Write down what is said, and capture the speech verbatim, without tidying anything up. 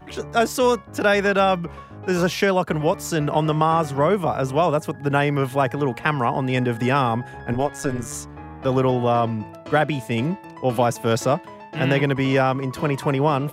I saw today that um, there's a Sherlock and Watson on the Mars rover as well. That's what the name of like a little camera on the end of the arm, and Watson's the little um, grabby thing, or vice versa. Mm. And they're going to be um, in twenty twenty-one